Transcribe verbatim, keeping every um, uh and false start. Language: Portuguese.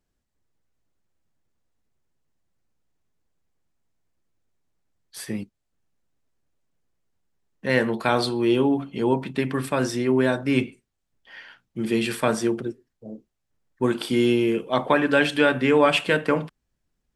Sim. É, no caso eu, eu optei por fazer o E A D em vez de fazer o presencial, porque a qualidade do E A D eu acho que é até um